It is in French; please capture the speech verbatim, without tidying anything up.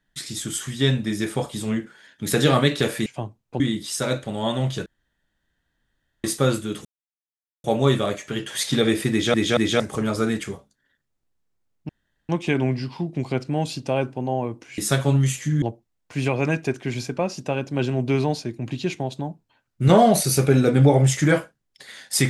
qu'ils se souviennent des efforts qu'ils ont eus. Donc c'est-à-dire un mec qui a fait enfin, pour... et qui s'arrête pendant un an, qui a l'espace de trois mois, il va récupérer tout ce qu'il avait fait déjà, déjà, déjà les premières années, tu vois. Ok, donc du coup, concrètement, si t'arrêtes pendant, euh, Et plus... cinq ans de muscu. pendant plusieurs années, peut-être que je sais pas, si t'arrêtes, imaginons deux ans, c'est compliqué, je pense, non? Non, ça s'appelle la mémoire musculaire. C'est